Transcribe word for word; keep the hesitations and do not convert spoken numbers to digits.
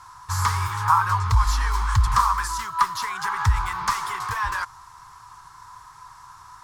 I don't want you to promise you can change everything and make it better.